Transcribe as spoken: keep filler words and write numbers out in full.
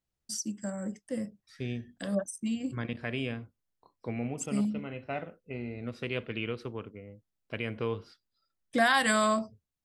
música, ¿viste? Sí, Algo así. manejaría. Como mucho no sé Sí. manejar, eh, no sería peligroso porque estarían todos. Claro.